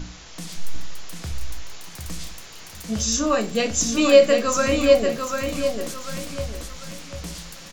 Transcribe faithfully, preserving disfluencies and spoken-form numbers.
джой я тебе это говорю это говорю